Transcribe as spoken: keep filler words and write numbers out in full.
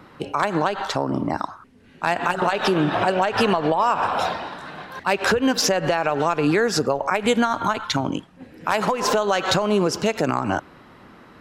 I like Tony now. I, I like him. I like him a lot. I couldn't have said that a lot of years ago. I did not like Tony. I always felt like Tony was picking on it.